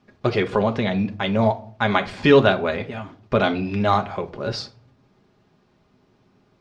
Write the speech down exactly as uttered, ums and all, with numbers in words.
okay, for one thing, I, I know I might feel that way, yeah. but I'm not hopeless.